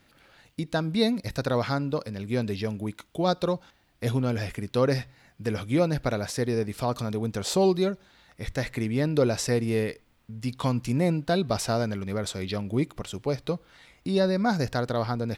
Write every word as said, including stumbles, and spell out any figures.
Y también está trabajando en el guión de John Wick cuatro, es uno de los escritores de los guiones para la serie de The Falcon and the Winter Soldier, está escribiendo la serie The Continental, basada en el universo de John Wick, por supuesto, y además de estar trabajando en